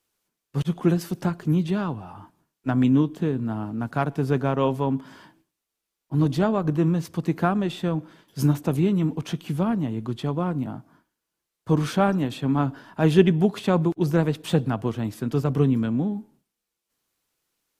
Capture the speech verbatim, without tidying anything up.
Boże Królestwo tak nie działa na minuty, na, na kartę zegarową. Ono działa, gdy my spotykamy się z nastawieniem oczekiwania Jego działania, poruszania się. A, a jeżeli Bóg chciałby uzdrawiać przed nabożeństwem, to zabronimy Mu?